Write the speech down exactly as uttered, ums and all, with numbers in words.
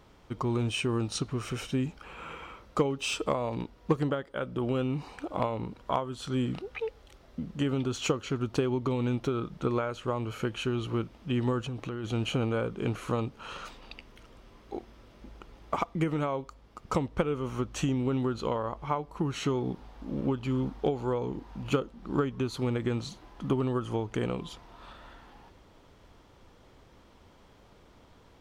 Medical Insurance Super fifty. Coach, um, looking back at the win, um, obviously given the structure of the table going into the last round of fixtures with the emerging players in Trinidad in front, given how competitive of a team Windwards are, how crucial would you overall ju rate this win against the Windwards Volcanoes?